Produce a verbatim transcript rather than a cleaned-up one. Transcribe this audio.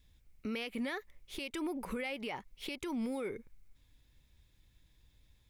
মেঘনা, সেইটো মোক ঘূৰাই দিয়া, সেইটো মোৰ।